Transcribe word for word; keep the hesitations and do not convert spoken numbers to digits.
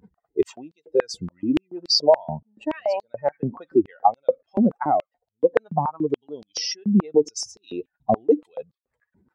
If we get this really, really small, it's going to happen quickly here. I'm going to pull it out. Look in the bottom of the balloon. You should be able to see a liquid